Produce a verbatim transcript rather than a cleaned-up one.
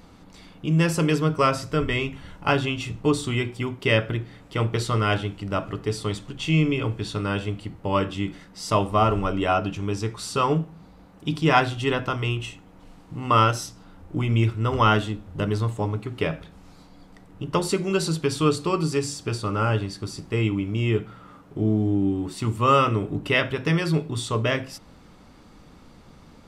E nessa mesma classe também a gente possui aqui o Khepri, que é um personagem que dá proteções para o time, é um personagem que pode salvar um aliado de uma execução e que age diretamente, mas o Ymir não age da mesma forma que o Khepri. Então, segundo essas pessoas, todos esses personagens que eu citei, o Ymir, o Sylvano, o Khepri, até mesmo o Sobek,